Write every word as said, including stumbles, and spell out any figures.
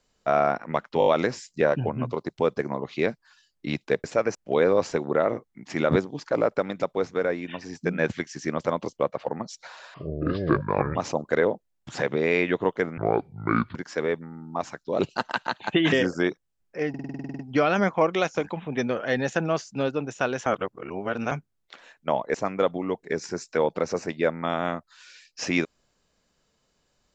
actuales, ya con uh-huh. otro tipo de tecnología, y te esa les puedo asegurar, si la ves, búscala, también la puedes ver ahí, no sé si está en Netflix y si no está en otras plataformas, oh, este, en Amazon creo, se ve, yo creo que en Netflix se ve más actual. Sí, sí, sí. Eh, yo a lo mejor la estoy confundiendo, en esa no, no es donde sale Sandra Bullock, ¿verdad? No, es Sandra Bullock, es este otra, esa se llama, sí,